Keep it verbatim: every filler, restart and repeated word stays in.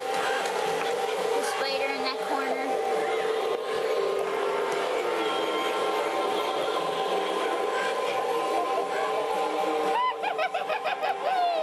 The spider in that corner.